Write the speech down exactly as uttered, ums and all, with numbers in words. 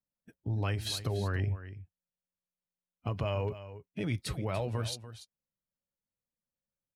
life story about maybe twelve or